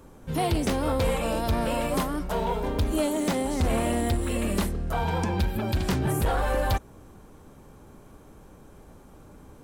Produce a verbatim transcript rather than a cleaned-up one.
Pain is over. Yeah. My sorrow.